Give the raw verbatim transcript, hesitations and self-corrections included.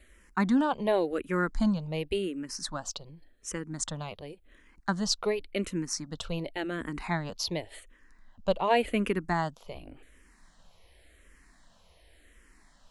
"I do not know what your opinion may be, Missus Weston," said Mister Knightley, "of this great intimacy between Emma and Harriet Smith, but I think it a bad thing."